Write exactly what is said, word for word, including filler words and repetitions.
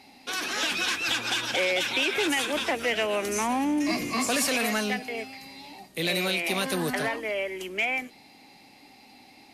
Eh, sí, sí me gusta, pero no... ¿Cuál es el animal, el animal que más te gusta? El alimento.